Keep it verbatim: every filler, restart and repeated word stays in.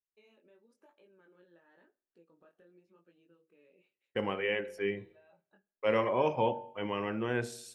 Eh, me gusta Emmanuel Lara, que comparte el mismo apellido que, Que que Madiel, sí. Gabriela. Pero ojo, Emanuel no es